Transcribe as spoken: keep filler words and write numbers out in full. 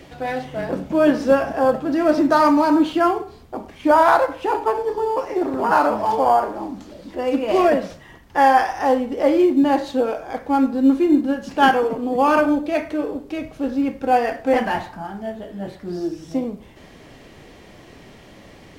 Pés, pés. Depois, uh, depois eu assim estava lá no chão, a puxar, a puxar para a minha mão enrolar o órgão. Depois, uh, aí nessa, quando, no fim de estar no órgão, o que é que, o que, é que fazia para... para... É das canas, nas cruzes. Sim.